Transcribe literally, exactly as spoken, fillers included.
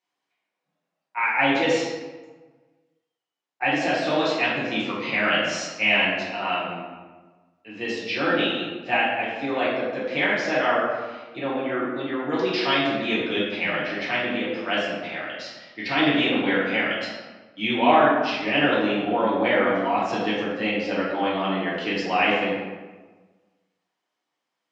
I, I just I just have so much empathy for parents and um, this journey that I feel like the the parents that are, you know, when you're when you're really trying to be a good parent, you're trying to be a present parent, you're trying to be an aware parent. You are generally more aware of lots of different things that are going on in your kid's life and